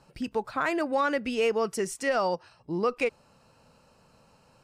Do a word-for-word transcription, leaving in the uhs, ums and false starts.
People kind of want to be able to still look at